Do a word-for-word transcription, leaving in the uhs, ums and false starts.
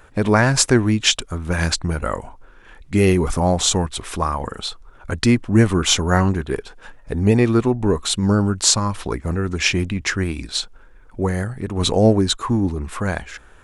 At last they reached a vast meadow, gay with all sorts of flowers. A deep river surrounded it, and many little brooks murmured softly under the shady trees, where it was always cool and fresh.